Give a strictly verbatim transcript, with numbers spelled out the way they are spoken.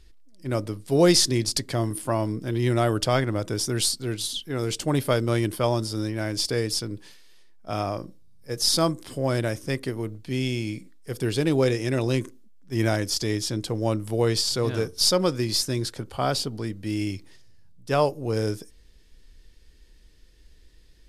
you know, the voice needs to come from, and you and I were talking about this, there's, there's, you know, there's twenty-five million felons in the United States. And uh, at some point, I think it would be, if there's any way to interlink the United States into one voice so yeah. that some of these things could possibly be dealt with